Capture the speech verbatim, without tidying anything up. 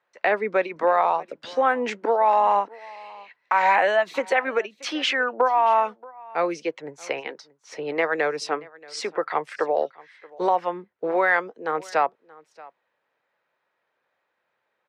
everybody bra, the plunge bra, uh, that fits everybody t-shirt bra. I always get them in sand, so you never notice them. Super comfortable. Love them. Wear them nonstop.